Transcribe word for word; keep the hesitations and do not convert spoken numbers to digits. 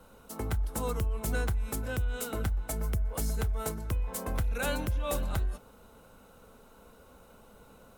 تو رو ندیدم واسه من رنج و